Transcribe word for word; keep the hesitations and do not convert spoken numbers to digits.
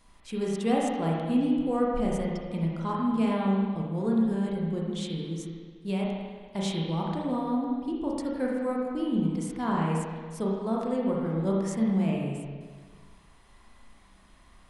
She was dressed like any poor peasant in a cotton gown, a woolen hood, and wooden shoes. Yet, as she walked along, people took her for a queen in disguise, so lovely were her looks and ways.